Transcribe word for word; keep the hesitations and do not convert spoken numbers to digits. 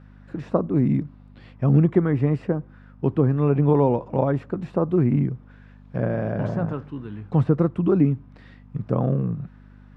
do estado do Rio. É a única emergência otorrinolaringológica do estado do Rio. É, concentra tudo ali. Concentra tudo ali. Então,